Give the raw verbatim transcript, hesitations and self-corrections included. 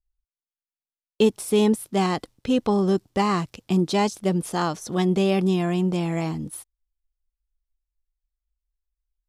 It seems that people look back and judge themselves when they are nearing their ends.